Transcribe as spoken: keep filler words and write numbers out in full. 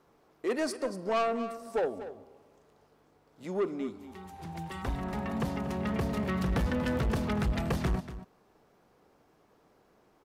It is the one phone you will need.